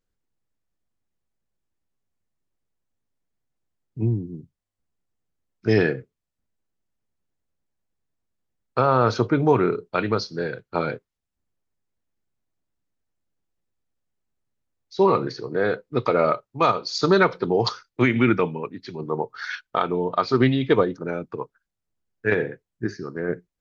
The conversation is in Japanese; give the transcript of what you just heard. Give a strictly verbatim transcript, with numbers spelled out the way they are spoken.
うん。ええ。ああ、ショッピングモールありますね。はい。そうなんですよね。だから、まあ、住めなくても、ウィンブルドンもリッチモンドも、あの、遊びに行けばいいかなと。ええ、ですよね。